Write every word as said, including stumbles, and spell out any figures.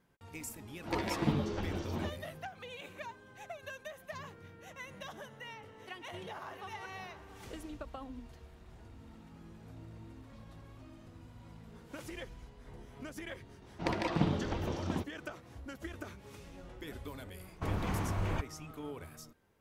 Este miércoles, perdóname. ¿Dónde está mi hija? ¿En dónde está? ¿En dónde? Tranquila, por favor. Es mi papá Umut. ¡Nasire! ¡Nasire! Oye, por favor, despierta. ¡Despierta! Perdóname. catorce cincuenta y cinco horas.